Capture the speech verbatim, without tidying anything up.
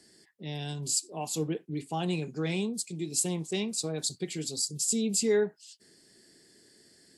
And also re refining of grains can do the same thing. So I have some pictures of some seeds here.